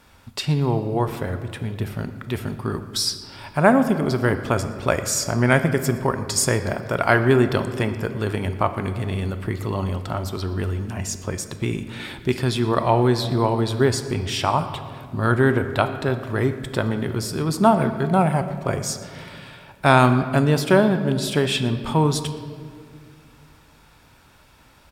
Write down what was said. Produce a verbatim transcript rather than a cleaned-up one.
continual warfare between different different groups. And I don't think it was a very pleasant place. I mean, I think it's important to say that, that I really don't think that living in Papua New Guinea in the pre-colonial times was a really nice place to be, because you were always, you always risked being shot, murdered, abducted, raped. I mean, it was, it was not a, not a happy place. Um, and the Australian administration imposed